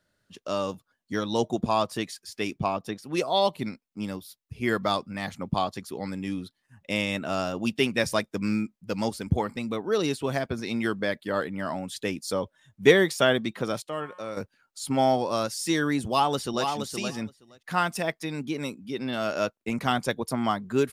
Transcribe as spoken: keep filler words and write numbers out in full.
of your local politics, state politics. We all can, you know, hear about national politics on the news, and uh, we think that's like the the most important thing, but really it's what happens in your backyard, in your own state. So very excited because I started a small uh, series, Wireless Election Season, contacting, getting getting uh, uh, in contact with some of my good